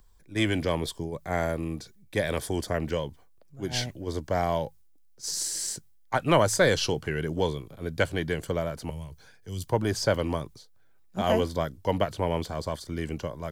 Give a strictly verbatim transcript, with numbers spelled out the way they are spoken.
leaving drama school and getting a full-time job, right. which was about, I, no, I say a short period. It wasn't. And it definitely didn't feel like that to my mum. It was probably seven months. Okay. I was like, gone back to my mum's house after leaving, like